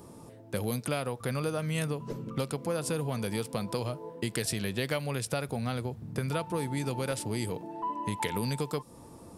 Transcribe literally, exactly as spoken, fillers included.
Dejó en claro que no le da miedo lo que pueda hacer Juan de Dios Pantoja y que si le llega a molestar con algo, tendrá prohibido ver a su hijo y que el único que